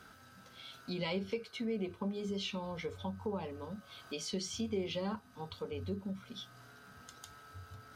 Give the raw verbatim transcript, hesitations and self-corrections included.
Il a effectué les premiers échanges franco-allemands, et ceci déjà entre les deux conflits.